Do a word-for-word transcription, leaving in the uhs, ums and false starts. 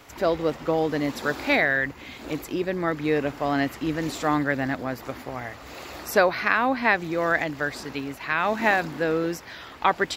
filled with gold and it's repaired, it's even more beautiful and it's even stronger than it was before. So how have your adversities, how have those opportunities